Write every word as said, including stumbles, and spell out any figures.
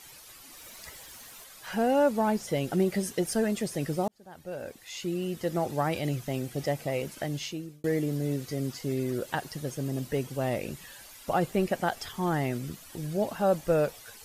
Her writing, I mean, because it's so interesting, because after that book, she did not write anything for decades, and she really moved into activism in a big way. But I think at that time, what her book